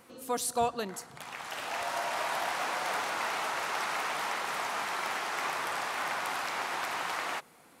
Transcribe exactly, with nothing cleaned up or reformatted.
for Scotland.